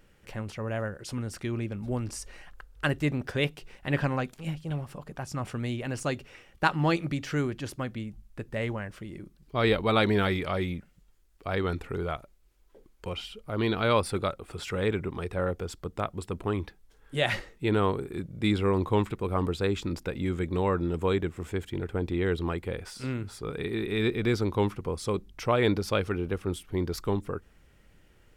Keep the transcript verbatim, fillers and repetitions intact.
counsellor or whatever, or someone in school even once, and it didn't click, and you're kind of like, yeah, you know what, fuck it, that's not for me. And it's like, that mightn't be true, it just might be that they weren't for you. Oh yeah, well I mean I I, I went through that, but I mean I also got frustrated with my therapist, but that was the point. Yeah. You know, these are uncomfortable conversations that you've ignored and avoided for fifteen or twenty years in my case. Mm. So it, it, it is uncomfortable. So try and decipher the difference between discomfort